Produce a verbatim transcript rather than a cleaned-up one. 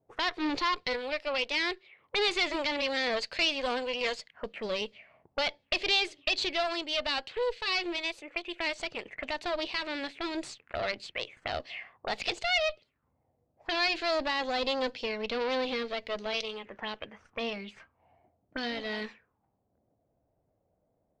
start from the top and work our way down. And this isn't going to be one of those crazy long videos, hopefully. But if it is, it should only be about twenty-five minutes and fifty-five seconds, because that's all we have on the phone storage space. So, let's get started! Sorry for the bad lighting up here. We don't really have that good lighting at the top of the stairs. But, uh...